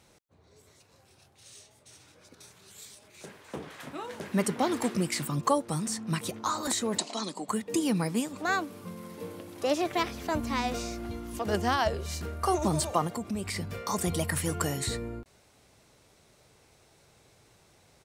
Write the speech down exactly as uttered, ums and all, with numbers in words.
Met de pannenkoekmixer van Koopmans maak je alle soorten pannenkoeken die je maar wil. Mam, deze krijg je van het huis. Van het huis? Koopmans pannenkoekmixen. Altijd lekker veel keus.